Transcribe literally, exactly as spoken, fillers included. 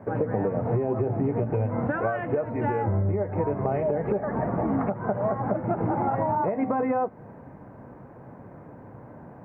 Yeah, Jesse, you can do it. Well, Jesse's in. You're a kid in mind, aren't you? Anybody else?